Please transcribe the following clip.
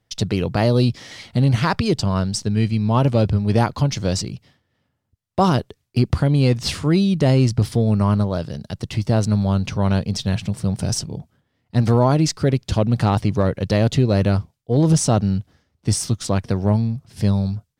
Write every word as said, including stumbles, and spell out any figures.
to Beetle Bailey, and in happier times, the movie might have opened without controversy. But it premiered three days before nine eleven at the two thousand one Toronto International Film Festival, and Variety's critic Todd McCarthy wrote a day or two later, all of a sudden, this looks like the wrong film